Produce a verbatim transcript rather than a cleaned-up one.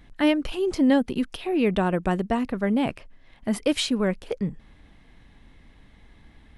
I am pained to note that you carry your daughter by the back of her neck, as if she were a kitten.